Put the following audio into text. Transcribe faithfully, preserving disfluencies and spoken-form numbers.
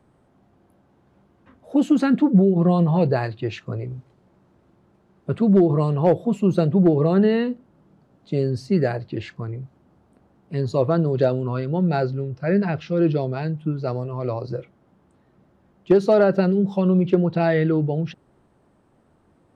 خصوصا تو بحران ها درکش کنیم و تو بحران ها خصوصا تو بحران جنسی درکش کنیم. انصافا نوجوان های ما مظلوم ترین اقشار جامعه تو زمان حال حاضر. جسارتا اون خانومی که متأهله و با اون